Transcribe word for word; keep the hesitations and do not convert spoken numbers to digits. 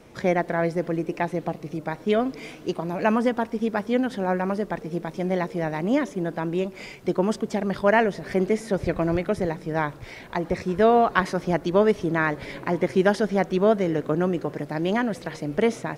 A través de políticas de participación, y cuando hablamos de participación no solo hablamos de participación de la ciudadanía, sino también de cómo escuchar mejor a los agentes socioeconómicos de la ciudad, al tejido asociativo vecinal, al tejido asociativo de lo económico, pero también a nuestras empresas.